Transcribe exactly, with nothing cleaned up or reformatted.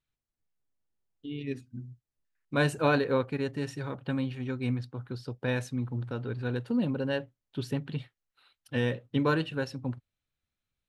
Isso. Mas olha, eu queria ter esse hobby também de videogames, porque eu sou péssimo em computadores. Olha, tu lembra, né? Tu sempre, é, embora eu tivesse um computador